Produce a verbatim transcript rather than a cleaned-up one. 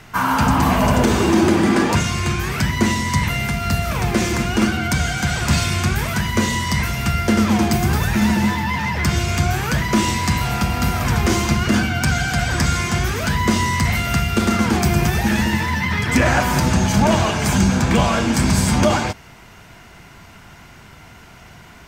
Death, drugs, guns, slut.